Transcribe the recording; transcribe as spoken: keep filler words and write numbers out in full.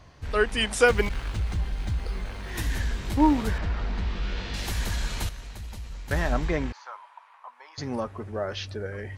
thirteen seven. Whew. Man, I'm getting some amazing luck with Rush today.